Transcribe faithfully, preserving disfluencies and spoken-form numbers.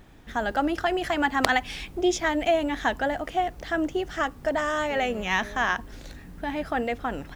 ค่ะแล้วก็ไม่ค่อยมีใครมาทำอะไรดิฉันเองอะค่ะก็เลยโอเคทำที่พักก็ได้อะไรอย่างเงี้ยค่ะเพื่อให้คนได้ผ่อน